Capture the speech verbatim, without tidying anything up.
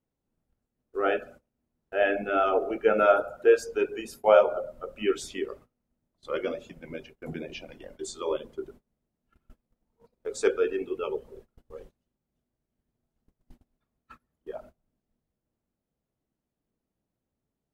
right? And uh, we're gonna test that this file appears here. So I'm gonna hit the magic combination again. This is all I need to do. Except I didn't do double click, right? Yeah.